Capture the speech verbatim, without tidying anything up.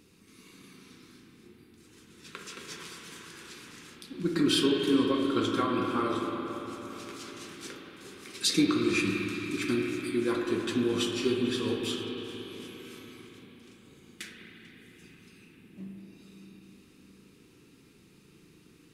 Wickham Soap came about because Darren had a skin condition, which meant he reacted to most shaving soaps.